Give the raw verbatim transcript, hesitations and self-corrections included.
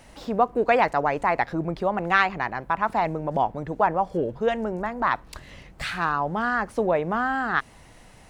คิดว่ากูก็อยากจะไว้ใจแต่คือมึงคิดว่ามันง่ายขนาดนั้นปะถ้าแฟนมึงมาบอกมึงทุกวันว่าโหเพื่อนมึงแม่งแบบขาวมากสวยมาก